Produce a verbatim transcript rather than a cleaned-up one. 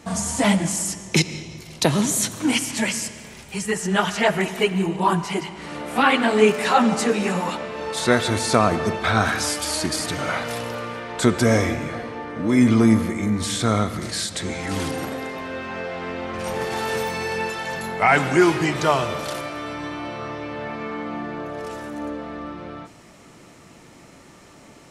Sense. It does? Mistress, is this not everything you wanted? Finally come to you. Set aside the past, sister. Today, we live in service to you. Thy will be done.